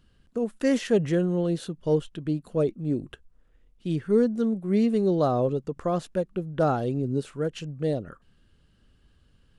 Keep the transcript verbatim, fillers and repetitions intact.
Though fish are generally supposed to be quite mute, he heard them grieving aloud at the prospect of dying in this wretched manner.